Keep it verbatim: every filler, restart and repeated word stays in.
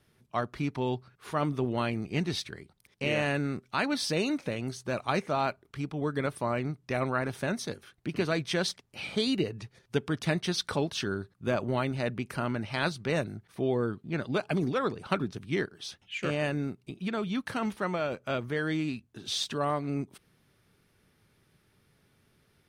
are people from the wine industry. Yeah. And I was saying things that I thought people were going to find downright offensive because I just hated the pretentious culture that wine had become and has been for, you know, li- I mean, literally hundreds of years. Sure. And, you know, you come from a, a very strong